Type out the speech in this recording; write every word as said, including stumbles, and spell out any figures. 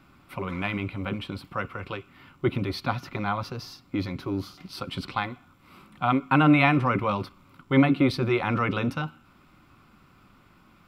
following naming conventions appropriately. We can do static analysis using tools such as Clang. Um, and in the Android world, we make use of the Android linter.